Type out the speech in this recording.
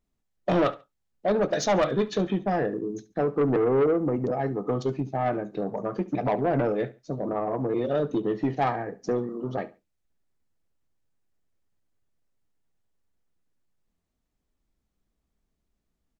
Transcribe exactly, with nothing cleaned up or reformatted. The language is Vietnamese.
Ờ, ờ, nhưng mà tại sao mà lại thích chơi FIFA nhỉ? Theo tôi nhớ mấy đứa anh của tôi chơi FIFA là kiểu bọn nó thích đá bóng ngoài đời ấy, xong bọn nó mới ờ, tìm đến FIFA để chơi lúc rảnh.